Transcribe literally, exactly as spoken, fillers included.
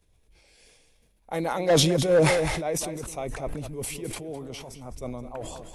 eine engagierte Leistung gezeigt hat, nicht nur vier Tore geschossen hat, sondern auch